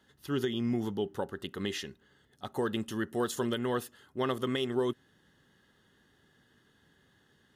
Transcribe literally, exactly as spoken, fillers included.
through the Immovable Property Commission. According to reports from the north, one of the main roads